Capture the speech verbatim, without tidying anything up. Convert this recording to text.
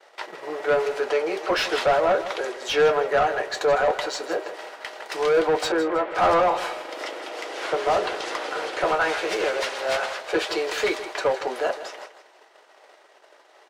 Moved around with the dinghy, pushed the bow out. The German guy next door helped us a bit. We were able to uh, power off the mud and come and anchor here in uh, fifteen feet total depth.